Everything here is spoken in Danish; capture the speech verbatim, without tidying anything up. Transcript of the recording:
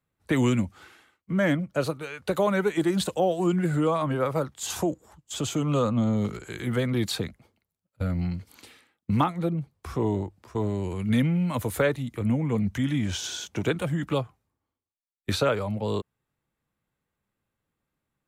Det er ude nu. Men altså, der går næppe et eneste år, uden vi hører om i hvert fald to tilsyneladende eventlige ting. Øhm, manglen på, på nemme og få fat i og nogenlunde billige studenterhybler, især i området